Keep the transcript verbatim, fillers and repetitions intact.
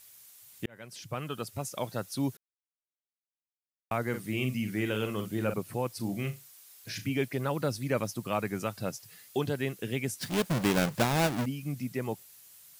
Ja, ganz spannend und das passt auch dazu. Die Frage, wen die Wählerinnen und Wähler bevorzugen, spiegelt genau das wider, was du gerade gesagt hast. Unter den registrierten Wählern, da liegen die Demokraten